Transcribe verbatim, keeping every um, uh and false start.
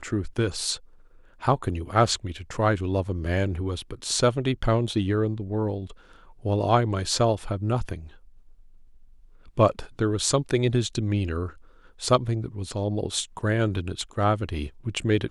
truth this: how can you ask me to try to love a man who has but seventy pounds a year in the world, while I myself have nothing? But there was something in his demeanor, something that was almost grand in its gravity, which made it